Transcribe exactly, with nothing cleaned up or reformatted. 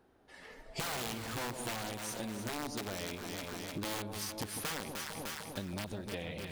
He who fights and rules away lives to fight another day.